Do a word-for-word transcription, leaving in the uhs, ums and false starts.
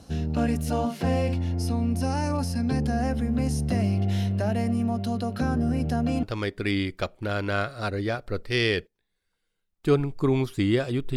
But it's all fake 存在を責めた every mistake 誰にも届かぬ痛みธรรมไมตรีกับนานาอารยประเทศจนกรุงศรีอยุธ